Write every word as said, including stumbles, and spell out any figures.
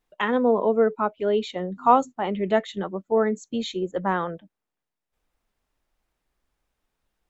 animal overpopulation caused by introduction of a foreign species abound.